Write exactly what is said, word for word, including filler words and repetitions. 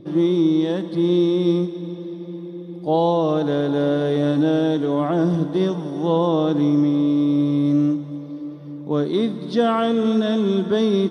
ذريتي قال لا ينال عهد الظالمين وإذ جعلنا البيت